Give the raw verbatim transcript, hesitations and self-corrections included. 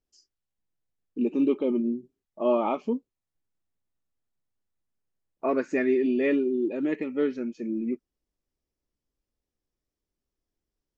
الاتنين دول كانوا من- اه عارفه. اه بس يعني اللي هي الامريكان فيرجن مش اليو.